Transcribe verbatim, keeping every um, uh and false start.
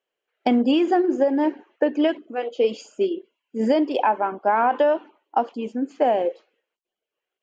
In diesem Sinne beglückwünsche ich Sie, Sie sind die Avantgarde auf diesem Feld.